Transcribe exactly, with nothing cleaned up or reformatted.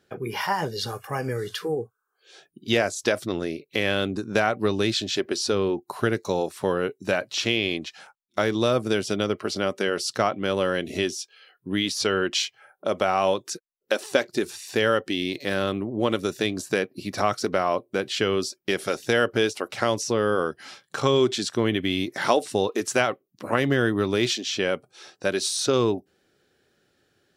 that we have is our primary tool. Yes, definitely. And that relationship is so critical for that change. I love there's another person out there, Scott Miller, and his research about effective therapy. And one of the things that he talks about that shows if a therapist or counselor or coach is going to be helpful, it's that primary relationship that is so